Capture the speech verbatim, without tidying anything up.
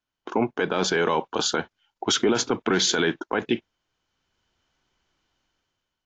Trump edasi Euroopasse, kus külastab Brüsselit, Vatik-